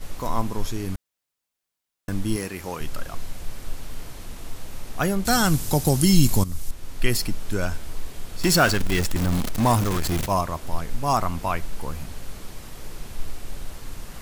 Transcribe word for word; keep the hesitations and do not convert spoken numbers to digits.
Ambrosin vierihoitaja. Aion tämän koko viikon keskittyä sisäisen viestinnän mahdollisiin vaaran paikkoihin.